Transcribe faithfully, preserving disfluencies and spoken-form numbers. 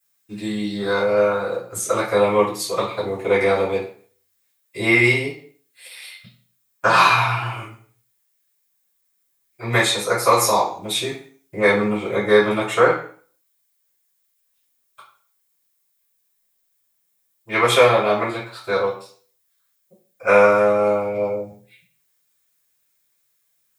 دي آه، أسألك أنا برضه سؤال حلو كده جه على بالي. إيه آه، ماشي، هسألك سؤال صعب. ماشي، جاي منه جاي منك شوية. يا باشا أنا هعمل لك اختيارات. آه...